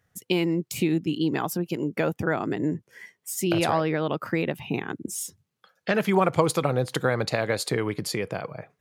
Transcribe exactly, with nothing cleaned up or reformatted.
into the email so we can go through them and see That's all right. your little creative hands. And if you want to post it on Instagram and tag us too, we could see it that way.